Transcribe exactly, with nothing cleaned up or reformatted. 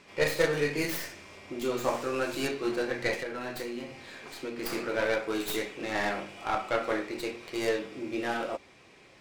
टेस्टेबिलिटीज़, जो सॉफ्टवेयर होना चाहिए पूरी तरह से टेस्टेड होना चाहिए, इसमें किसी प्रकार का कोई चेक नहीं आया, आपका क्वालिटी चेक किए बिना